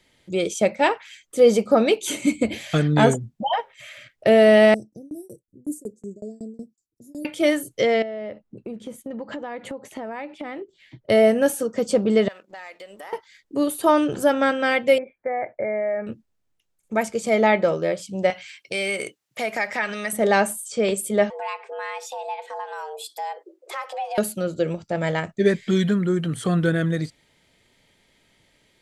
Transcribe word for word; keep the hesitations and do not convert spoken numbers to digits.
bir şaka. Trajikomik. Aslında Anlıyorum. Ee, ama bu şekilde yani herkes e, ülkesini bu kadar çok severken e, nasıl kaçabilirim derdinde. Bu son zamanlarda işte e, başka şeyler de oluyor. Şimdi e, P K K'nın mesela şey silah bırakma şeyleri falan olmuştu. Takip ediyorsunuzdur muhtemelen. Evet, duydum duydum son dönemler